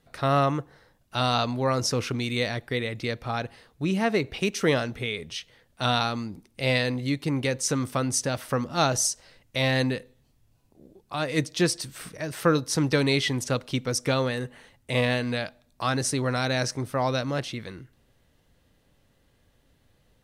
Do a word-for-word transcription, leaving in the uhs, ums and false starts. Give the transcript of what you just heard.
com. Um, we're on social media at Great Idea Pod. We have a Patreon page, um, and you can get some fun stuff from us. And uh, it's just f- for some donations to help keep us going. And uh, honestly, we're not asking for all that much even.